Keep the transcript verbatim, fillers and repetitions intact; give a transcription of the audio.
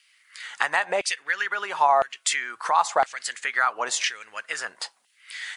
And that makes it really, really hard to cross-reference and figure out what is true and what isn't.